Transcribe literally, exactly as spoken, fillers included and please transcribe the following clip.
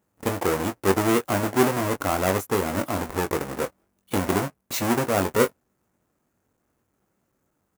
തെൻകോണി പൊതുവെ അനുകൂലമായ കാലാവസ്ഥയാണ് അനുഭവപ്പെടുന്നത്. എങ്കിലും ശീതകാലത്ത്